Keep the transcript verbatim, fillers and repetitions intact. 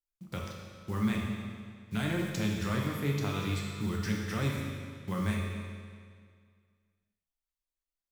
But were men. Nine out of ten driver fatalities who were drink driving were men.